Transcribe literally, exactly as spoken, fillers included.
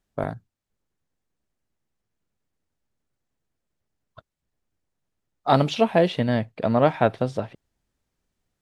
ف... انا مش رايح اعيش هناك، انا رايح اتفسح